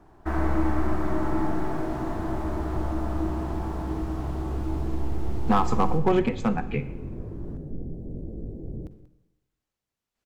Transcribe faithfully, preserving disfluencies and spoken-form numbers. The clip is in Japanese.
あ、そうか、高校受験したんだっけ。